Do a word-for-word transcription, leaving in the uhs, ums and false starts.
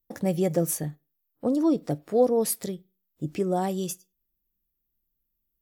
Так наведался. У него и топор острый, и пила есть.